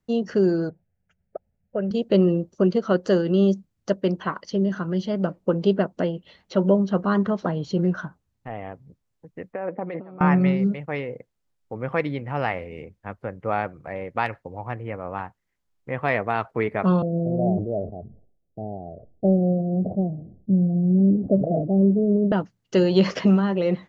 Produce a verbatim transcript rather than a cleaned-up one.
นี่คือคนที่เป็นคนที่เขาเจอนี่จะเป็นพระใช่ไหมคะไม่ใช่แบบคนที่แบบไปชาวบงชาวบ้านทั่วไปใช่ไหมคะใช่ครับถ้าถ้าเป็นอืชาวบ้านไม่ไม่มค่อยผมไม่ค่อยได้ยินเท่าไหร่ครับส่วนตัวไอ้บ้านผมค่อนข้างที่จะแบบว่าไม่ค่อยแบบว่าคุยกับอ๋ข้างนอกอด้วยครับใช่โอ้ค่ะอืมแต่แถวบ้านพี่นี่แบบเจอเยอะกันมากเลยนะ